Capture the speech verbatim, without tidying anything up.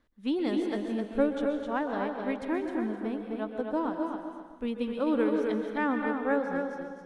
Venus, at the approach of twilight, returned from the banquet of the gods, breathing odors and crowned with roses.